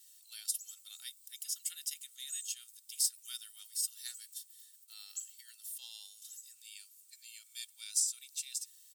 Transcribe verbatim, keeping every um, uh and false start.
last one, but I, I guess I'm trying to take advantage of the decent weather while we still have it uh, here in the fall in the uh, in the uh, Midwest. So any chance to